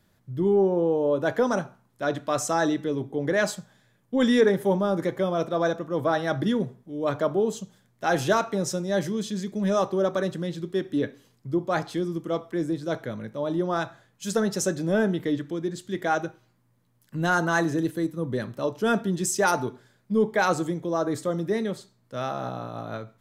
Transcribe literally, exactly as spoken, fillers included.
do, da Câmara, tá? De passar ali pelo Congresso. O Lira informando que a Câmara trabalha para aprovar em abril o arcabouço, tá? Já pensando em ajustes e com um relator aparentemente do P P, do partido do próprio presidente da Câmara. Então ali uma, justamente essa dinâmica de poder explicada na análise ali feita no B E M. Tá? O Trump indiciado no caso vinculado a Stormy Daniels, tá?